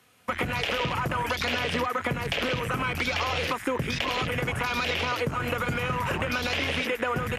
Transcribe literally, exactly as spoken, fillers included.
Recognize Bill, but I don't recognize you. I recognize pills. I might be an artist, but still keep mobbing. Every time I account is under a mill. Them man are dizzy, they don't know the